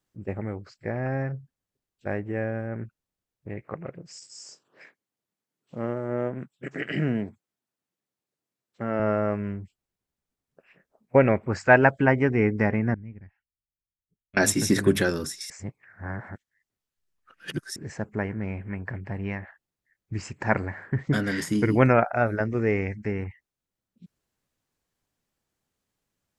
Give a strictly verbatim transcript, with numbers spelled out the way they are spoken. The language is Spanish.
Déjame buscar. Playa de colores. Am, am, bueno, pues está la playa de, de arena negra. Ah, No sí, sé sí he si la... escuchado, sí, sí. Sí, ajá, sí. esa playa me, me encantaría visitarla. Ándale, Pero sí. bueno, hablando de, de,